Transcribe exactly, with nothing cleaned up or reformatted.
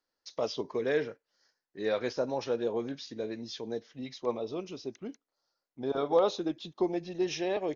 se passe au collège. Et euh, récemment, je l'avais revu parce qu'il l'avait mis sur Netflix ou Amazon, je sais plus. Mais euh, voilà, c'est des petites comédies légères euh,